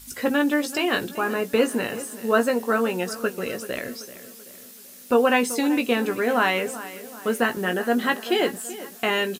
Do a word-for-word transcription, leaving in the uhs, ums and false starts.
couldn't understand why my business wasn't growing as quickly as theirs. But what I soon began to realize was that none of them had kids, and